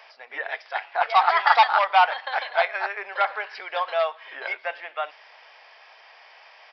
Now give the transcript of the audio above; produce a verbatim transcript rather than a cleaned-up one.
So maybe yeah. next time. We'll talk, we'll talk more about it. Right? In reference, who don't know, yes. meet Benjamin Button.